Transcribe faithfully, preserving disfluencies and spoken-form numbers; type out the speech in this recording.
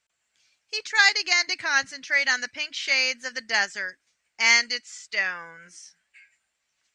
He tried again to concentrate on the pink shades of the desert and its stones.